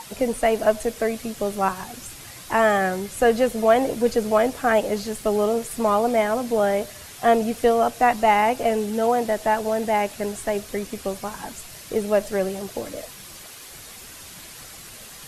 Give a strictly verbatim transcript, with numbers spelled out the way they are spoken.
can save up to three people's lives. Um, so just one, which is one pint, is just a little small amount of blood. Um, you fill up that bag, and knowing that that one bag can save three people's lives is what's really important.